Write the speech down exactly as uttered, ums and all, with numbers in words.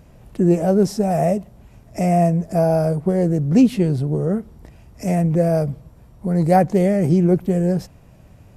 to the other side, and uh, where the bleachers were. And uh, when he got there, he looked at us.